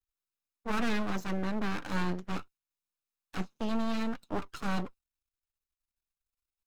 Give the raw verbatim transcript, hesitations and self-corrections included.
Porter was a member of the Athenaeum Club